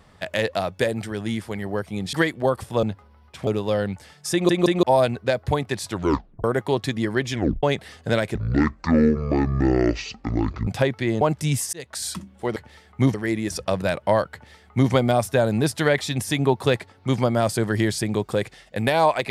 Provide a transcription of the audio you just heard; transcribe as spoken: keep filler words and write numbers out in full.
uh, bend relief when you're working in great workflow to learn single, single, single on that point that's vertical to the original point, and then I can let go my mouse and I can type in twenty-six for the move the radius of that arc. Move my mouse down in this direction, single click, move my mouse over here, single click, and now I can